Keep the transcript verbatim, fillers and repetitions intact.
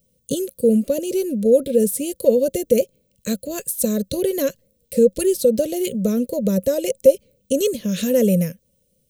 ᱤᱧ ᱠᱳᱢᱯᱟᱱᱤ ᱨᱮᱱ ᱵᱳᱨᱰ ᱨᱟᱹᱥᱤᱭᱟᱹ ᱠᱚ ᱦᱚᱛᱮᱛᱮ ᱟᱠᱚᱣᱟᱜ ᱥᱟᱨᱛᱷᱚ ᱨᱮᱱᱟᱜ ᱠᱷᱟᱹᱯᱟᱹᱨᱤ ᱥᱚᱫᱚᱨ ᱞᱟᱹᱜᱤᱫ ᱵᱟᱝ ᱠᱚ ᱵᱟᱛᱟᱣ ᱞᱮᱫᱛᱮ ᱤᱧᱤᱧ ᱦᱟᱦᱟᱲᱟ ᱞᱮᱱᱟ ᱾